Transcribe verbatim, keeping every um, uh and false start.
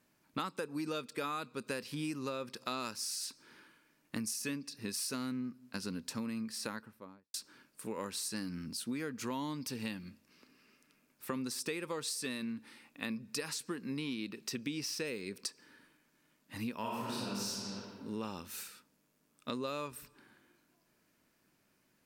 Not that we loved God, but that he loved us and sent his Son as an atoning sacrifice for our sins. We are drawn to him from the state of our sin and desperate need to be saved, and he offers us love, a love